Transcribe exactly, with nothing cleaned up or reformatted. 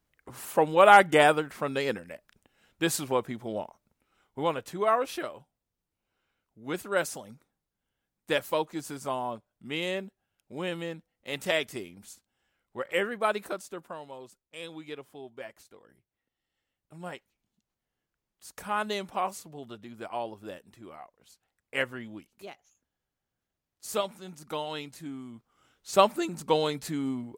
from what I gathered from the internet, this is what people want. We want a two-hour show with wrestling that focuses on men, women, and tag teams, where everybody cuts their promos and we get a full backstory. I'm like, it's kind of impossible to do the, all of that in two hours every week. Yes. Something's going to, something's going to